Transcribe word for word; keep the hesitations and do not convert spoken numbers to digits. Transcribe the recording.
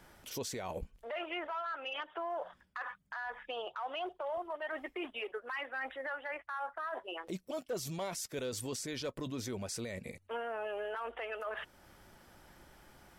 social. Desde o isolamento, assim, aumentou o número de pedidos, mas antes eu já estava fazendo. E quantas máscaras você já produziu, Marcilene? Hum, não tenho noção.